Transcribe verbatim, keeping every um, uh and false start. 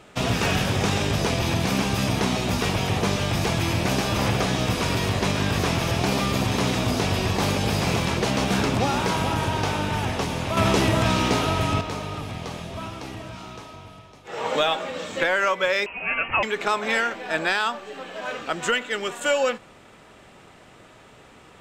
Well, Perro Bay to come here, and now I'm drinking with Phil and